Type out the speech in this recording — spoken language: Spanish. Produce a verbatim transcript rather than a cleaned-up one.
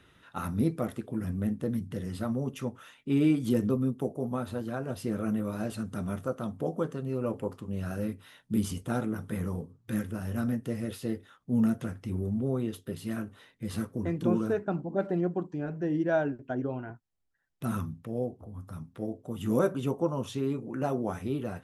A mí particularmente me interesa mucho y yéndome un poco más allá, la Sierra Nevada de Santa Marta tampoco he tenido la oportunidad de visitarla, pero verdaderamente ejerce un atractivo muy especial esa cultura. Entonces tampoco has tenido oportunidad de ir al Tayrona. Tampoco, tampoco. Yo, he- yo conocí La Guajira